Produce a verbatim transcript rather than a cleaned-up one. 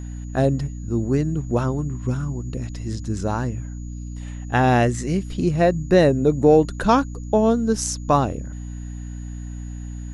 and the wind wound round at his desire, as if he had been the gold cock on the spire.